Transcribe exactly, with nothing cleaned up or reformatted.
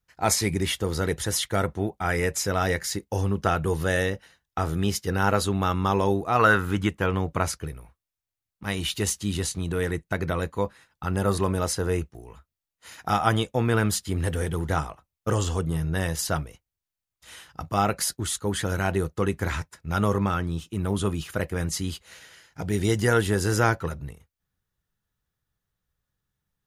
Asi když to vzali přes škarpu a je celá jaksi ohnutá do V a v místě nárazu má malou, ale viditelnou prasklinu. Mají štěstí, že s ní dojeli tak daleko a nerozlomila se vejpůl. A ani omylem s tím nedojedou dál. Rozhodně ne sami. A Parks už zkoušel rádio tolikrát na normálních i nouzových frekvencích, aby věděl, že ze základny